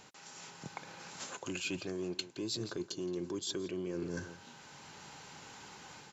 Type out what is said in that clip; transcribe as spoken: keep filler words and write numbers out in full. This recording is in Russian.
включить новинки песен какие нибудь современные